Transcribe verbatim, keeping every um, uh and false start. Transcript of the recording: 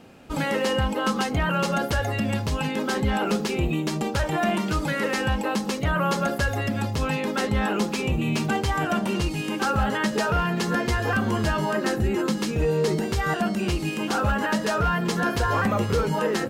Merelanga manyalo basazi vikuli manyalo kingi. Badai tu merelanga kunyalo basazi vikuli manyalo kingi. Manyalo kingi. Abana jawani na nyaza munda wona zirukile. Manyalo kingi. Abana jawani na zahani wona